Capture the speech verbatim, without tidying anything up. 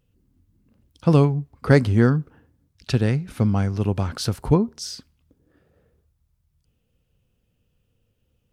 Hello, Craig here, today from my little box of quotes.